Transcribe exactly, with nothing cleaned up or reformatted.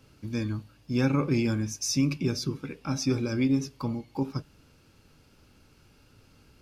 Molibdeno, hierro e iones zinc y azufre, ácidos lábiles como cofactores.